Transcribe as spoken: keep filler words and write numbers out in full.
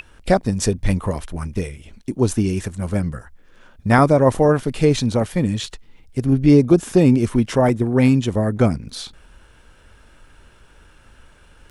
"Captain," said Pencroft one day, it was the eighth of November, "now that our fortifications are finished, it would be a good thing if we tried the range of our guns."